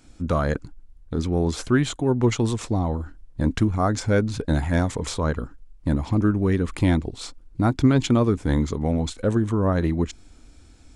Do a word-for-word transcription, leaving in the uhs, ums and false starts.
diet, as well as three score bushels of flour, and two hogsheads and a half of cider, and a hundred weight of candles, not to mention other things of almost every variety which